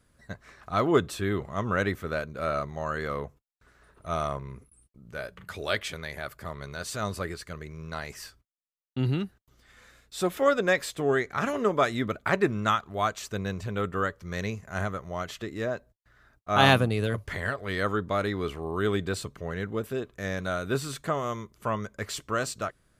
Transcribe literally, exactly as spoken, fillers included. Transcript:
I would too. I'm ready for that uh, Mario, um, that collection they have coming. That sounds like it's going to be nice. Mm-hmm. So for the next story, I don't know about you, but I did not watch the Nintendo Direct Mini. I haven't watched it yet. Um, I haven't either. Apparently, everybody was really disappointed with it. And uh, this has come from Express dot